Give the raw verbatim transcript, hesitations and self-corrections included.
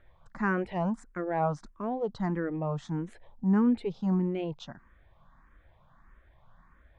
Contents aroused all the tender emotions known to human nature.